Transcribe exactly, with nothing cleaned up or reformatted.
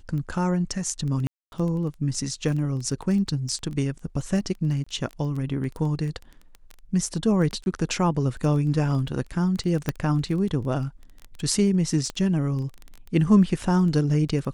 concurrent testimony whole of Missus General's acquaintance to be of the pathetic nature already recorded, Mister Dorrit took the trouble of going down to the county of the county widower to see Missus General, in whom he found a lady of a